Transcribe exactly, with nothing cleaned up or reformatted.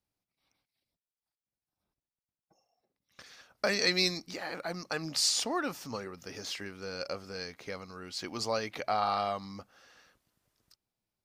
I, I mean, yeah, I'm I'm sort of familiar with the history of the of the Kievan Rus. It was like um